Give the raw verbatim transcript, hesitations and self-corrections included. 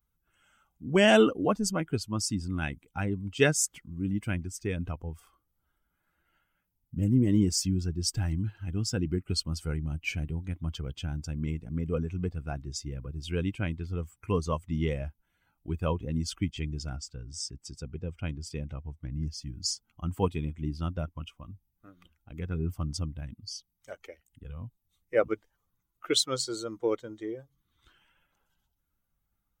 Well, what is my Christmas season like? I am just really trying to stay on top of many, many issues at this time. I don't celebrate Christmas very much. I don't get much of a chance. I made I may do a little bit of that this year, but it's really trying to sort of close off the year without any screeching disasters. It's it's a bit of trying to stay on top of many issues. Unfortunately, it's not that much fun. Mm-hmm. I get a little fun sometimes. Okay. You know? Yeah, but Christmas is important to you?